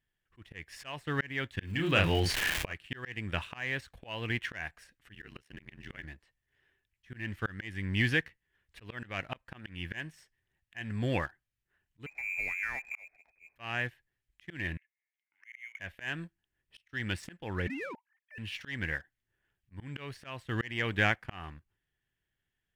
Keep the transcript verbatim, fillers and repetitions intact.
who takes salsa radio to new levels by curating the highest quality tracks for your listening enjoyment. Tune in for amazing music, to learn about upcoming events, and more. Five, tune in, F M, stream a simple radio, and Streamiter. Mundo Salsa Radio dot com.